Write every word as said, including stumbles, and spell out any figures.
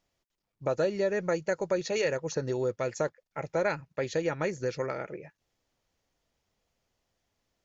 Batailaren baitako paisaia erakusten digu epaltzak, hartara, paisaia maiz desolagarria.